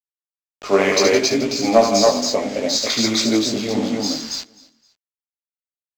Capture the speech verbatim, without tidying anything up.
Creativity is not, not something exclusive to humans.